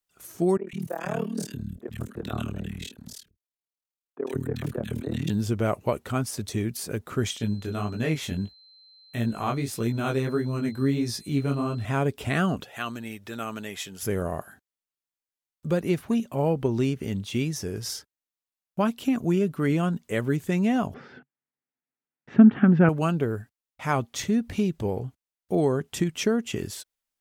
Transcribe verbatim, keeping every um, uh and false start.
forty thousand different denominations. There were different definitions about what constitutes a Christian denomination, and obviously not everyone agrees even on how to count how many denominations there are. But if we all believe in Jesus, why can't we agree on everything else? Sometimes I wonder how two people or two churches